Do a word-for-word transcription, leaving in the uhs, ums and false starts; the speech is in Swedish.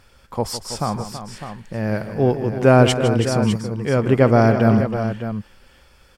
kostsamt. Eh, och, och där skulle liksom övriga världen